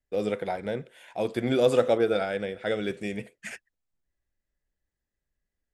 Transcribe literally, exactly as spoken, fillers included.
أزرق العينين، أو التنين الأزرق أبيض العينين، حاجة من الاتنين يعني.